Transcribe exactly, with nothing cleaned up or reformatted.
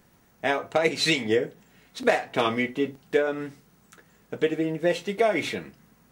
outpacing you. It's about time you did um, a bit of an investigation.